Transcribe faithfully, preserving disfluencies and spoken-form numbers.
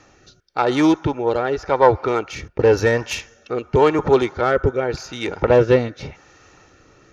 Ailton Moraes Cavalcante. Presente. Antônio Policarpo Garcia. Presente.